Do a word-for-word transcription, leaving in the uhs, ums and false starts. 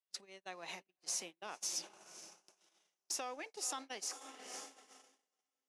where they were happy to send us. So I went to Sunday school